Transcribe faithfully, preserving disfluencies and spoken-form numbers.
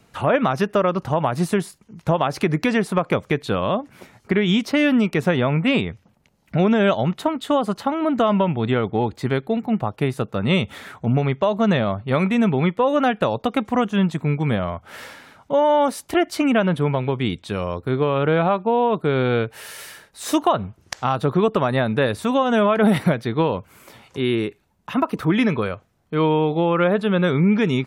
덜 맛있더라도 더 맛있을 더 맛있게 느껴질 수밖에 없겠죠. 그리고 이채윤님께서 영디 오늘 엄청 추워서 창문도 한번 못 열고 집에 꽁꽁 박혀 있었더니 온몸이 뻐근해요. 영디는 몸이 뻐근할 때 어떻게 풀어주는지 궁금해요. 어, 스트레칭이라는 좋은 방법이 있죠. 그거를 하고 그 수건, 아, 저 그것도 많이 하는데 수건을 활용해가지고 이 한 바퀴 돌리는 거예요. 요거를 해주면은 은근히